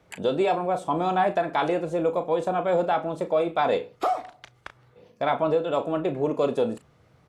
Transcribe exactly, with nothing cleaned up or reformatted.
जदि आप समय ना तेज काली तो से लोक पैसा ना पाए तो आपको से कही पारे कारण आप जेहतु डॉक्यूमेंट भूल कर